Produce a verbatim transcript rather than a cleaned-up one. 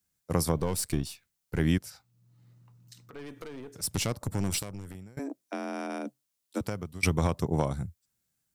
Розвадовський, привіт. Привіт-привіт. З початку повномасштабної війни е, до тебе дуже багато уваги.